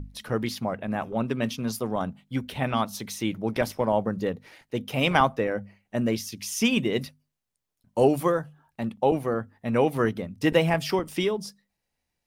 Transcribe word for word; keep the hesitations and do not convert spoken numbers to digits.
It's Kirby Smart, and that one dimension is the run. You cannot succeed. Well, guess what Auburn did? They came out there and they succeeded over and over and over again. Did they have short fields?